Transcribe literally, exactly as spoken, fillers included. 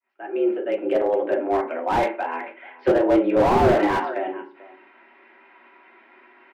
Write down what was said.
That means that they can get a little bit more of their life back, so that when you are in Aspen,